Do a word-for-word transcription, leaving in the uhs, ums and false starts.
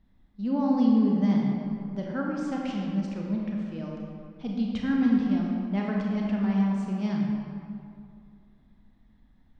You only knew then that her reception of Mister Winterfield had determined him never to enter my house again.